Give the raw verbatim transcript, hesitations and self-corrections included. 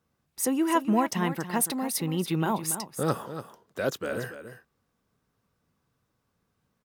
So you have so you more have time more for time customers, for customers who need you most. Oh, that's better.